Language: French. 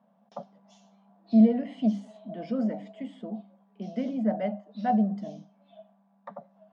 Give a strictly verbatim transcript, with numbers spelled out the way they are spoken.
Il est le fils de Joseph Tussaud et d'Elizabeth Babington.